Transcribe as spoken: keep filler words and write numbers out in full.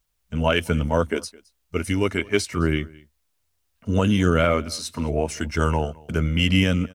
in life and the markets. But if you look at history, one year out, this is from the Wall Street Journal, the median